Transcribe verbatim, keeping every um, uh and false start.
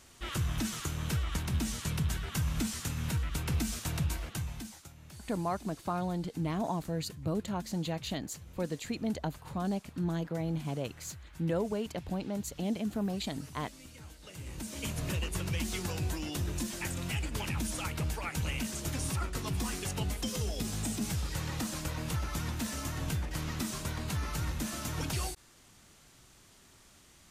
Doctor Mark McFarland now offers Botox injections for the treatment of chronic migraine headaches. No wait appointments and information at It's better to make your own rules. Ask anyone outside the Pride Lands. The circle of life is for fools.